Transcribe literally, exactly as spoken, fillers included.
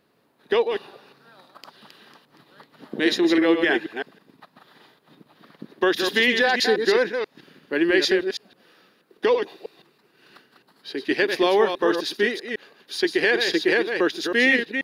Go. Mason, we're going to go again. Burst of speed, Jackson. Good. Ready, Mason? Go. Sink your hips lower. Burst of speed. Sink your hips. Sink your hips. Burst of speed.